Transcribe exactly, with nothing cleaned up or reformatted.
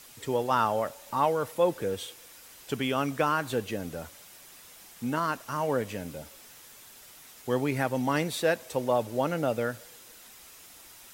to allow our focus to be on God's agenda, not our agenda, where we have a mindset to love one another